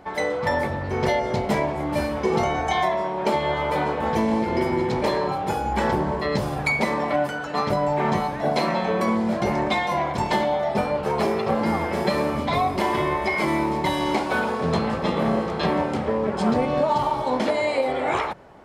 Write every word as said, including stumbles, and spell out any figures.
Drink all day and rock.